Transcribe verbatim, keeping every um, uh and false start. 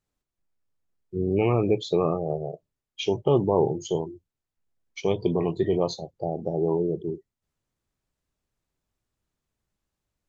إنما اللبس بقى شورتات بقى وقمصان، شوية البناطيل الواسعة بتاع الدهجوية دول.